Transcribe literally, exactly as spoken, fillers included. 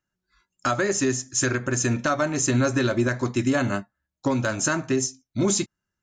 A veces se representaban escenas de la vida cotidiana, con danzantes, música